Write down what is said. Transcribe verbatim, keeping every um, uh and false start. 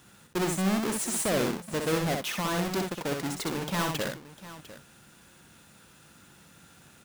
It is needless to say that they had trying difficulties to encounter.